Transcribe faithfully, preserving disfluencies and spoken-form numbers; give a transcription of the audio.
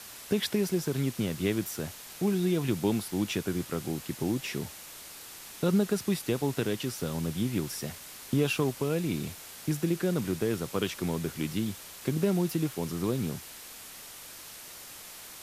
Так что если Сорнит не объявится, пользу я в любом случае от этой прогулки получу. Однако спустя полтора часа он объявился. Я шел по аллее, издалека наблюдая за парочкой молодых людей, когда мой телефон зазвонил.